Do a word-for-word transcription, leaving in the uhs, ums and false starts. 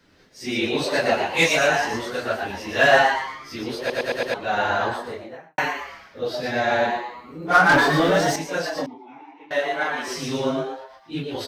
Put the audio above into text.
Si buscas la riqueza, si buscas la felicidad, si buscas la austeridad, o sea, vamos, no necesitas como una visión imposible.